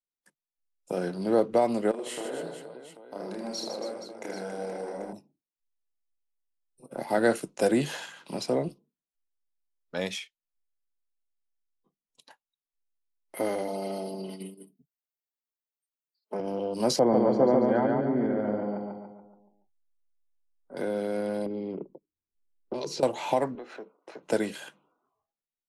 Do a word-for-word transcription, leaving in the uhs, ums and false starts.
طيب نبعد بقى عن الرياضة شوية. خليني أسألك آه، حاجة في التاريخ مثلا. ماشي. آه، آه، مثلا مثلا يعني آه، آه، أقصر حرب في في التاريخ.